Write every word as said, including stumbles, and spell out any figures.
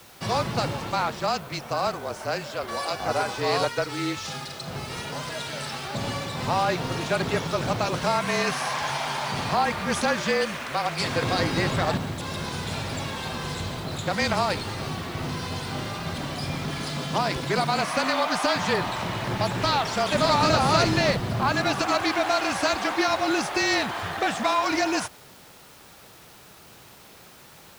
كونتاكت مع جاد بيطار وسجل واخذ رجل للدرويش. هايك بده يجرب ياخذ الخطأ الخامس. هايك بسجل ما عم يقدر ما يدافع. كمان هايك هايك بيلعب على السله وبسجل. ثمانية عشر على السله على مستر لبيب بمرر سيرجيو بيعمل الستيل. مش معقول يلي